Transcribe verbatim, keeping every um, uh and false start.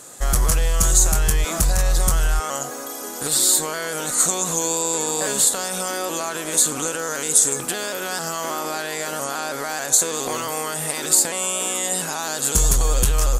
Swerve in the cool. Every strike on your lottie, bitch, obliterate you. Just like how my body got no eyebrows, too. One on one hand, the same, I do. Pull it up.